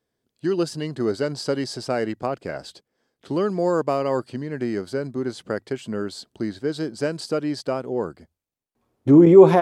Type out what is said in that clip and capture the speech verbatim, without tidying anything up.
You're listening to a Zen Studies Society podcast. To learn more about our community of Zen Buddhist practitioners, please visit zen studies dot org. Do you have